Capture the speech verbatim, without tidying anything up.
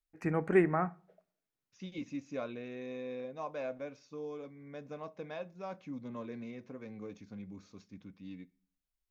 Mattino prima? Sì, sì, sì, alle... no, beh, verso mezzanotte e mezza chiudono le metro e vengo- e ci sono i bus sostitutivi.